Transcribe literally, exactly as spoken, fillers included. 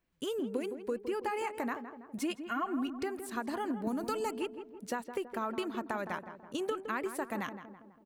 ᱤᱧ ᱵᱟᱹᱧ ᱯᱟᱹᱛᱭᱟᱹᱣ ᱫᱟᱲᱮᱭᱟᱜ ᱠᱟᱱᱟ ᱡᱮ ᱟᱢ ᱢᱤᱫᱴᱟᱝ ᱥᱟᱫᱷᱟᱨᱚᱱ ᱵᱚᱱᱚᱫᱚᱞ ᱞᱟᱹᱜᱤᱫ ᱡᱟᱹᱥᱛᱤ ᱠᱟᱹᱣᱰᱤᱢ ᱦᱟᱛᱟᱣ ᱮᱫᱟ ᱾ ᱤᱧ ᱫᱩᱧ ᱟᱹᱲᱤᱥ ᱟᱠᱟᱱᱟ ᱾